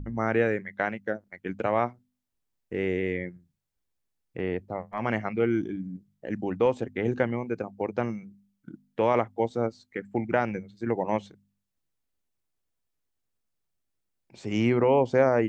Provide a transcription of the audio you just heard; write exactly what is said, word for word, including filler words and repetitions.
misma área de mecánica en la que él trabaja. eh, eh, Estaba manejando el, el, el bulldozer, que es el camión donde transportan todas las cosas, que es full grande, no sé si lo conoces. Sí, bro, o sea,